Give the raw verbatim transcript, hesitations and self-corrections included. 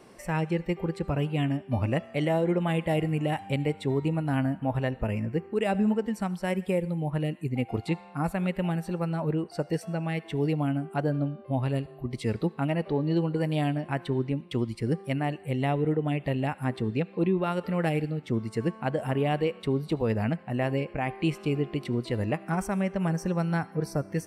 സാഹചര്യത്തെക്കുറിച്ച് പറയുകയാണ് മോഹൻലാൽ. എല്ലാവരോടുമായിട്ടായിരുന്നില്ല എന്റെ ചോദ്യമെന്നാണ് മോഹൻലാൽ പറയുന്നത്. ഒരു അഭിമുഖത്തിൽ സംസാരിക്കുകയായിരുന്നു മോഹൻലാൽ ഇതിനെക്കുറിച്ച്. ആ സമയത്ത് മനസ്സിൽ വന്ന ഒരു സത്യസന്ധമായ ചോദ്യമാണ് അതെന്നും മോഹൻലാൽ കൂട്ടിച്ചേർത്തു. അങ്ങനെ തോന്നിയതുകൊണ്ട് തന്നെയാണ് ആ ചോദ്യം ചോദിച്ചത്. എന്നാൽ എല്ലാവരോടുമായിട്ടല്ല ആ ചോദ്യം, ഒരു വിഭാഗത്തിനോടായിരുന്നു ചോദിച്ചത്. അത് അറിയാതെ ചോദിച്ചു പോയതാണ്, അല്ലാതെ പ്രാക്ടീസ് ചെയ്തിട്ട് ചോദിച്ചതല്ല. ആ സമയത്ത് മനസ്സിൽ വന്ന ഒരു സത്യസന്ധ